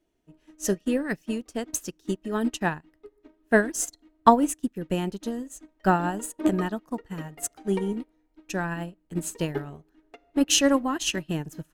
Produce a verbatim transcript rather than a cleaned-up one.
So here are a few tips to keep you on track. First, always keep your bandages, gauze, and medical pads clean, dry, and sterile. Make sure to wash your hands before